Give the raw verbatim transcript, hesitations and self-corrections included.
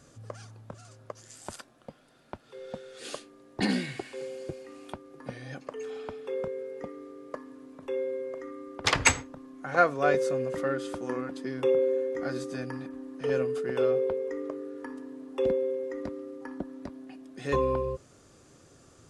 I have lights on the first floor too. I just didn't hit them for y'all. Hidden